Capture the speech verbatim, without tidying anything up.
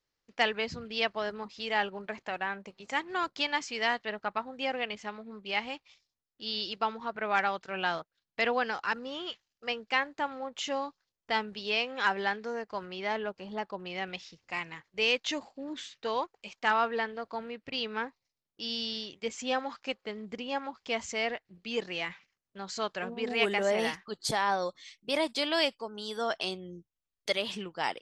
Tal vez un día podemos ir a algún restaurante, quizás no aquí en la ciudad, pero capaz un día organizamos un viaje y, y vamos a probar a otro lado. Pero bueno, a mí me encanta mucho también hablando de comida, lo que es la comida mexicana. De hecho, justo estaba hablando con mi prima y decíamos que tendríamos que hacer birria, nosotros, birria Uh, lo he casera. escuchado. Vieras, yo lo he comido en tres lugares.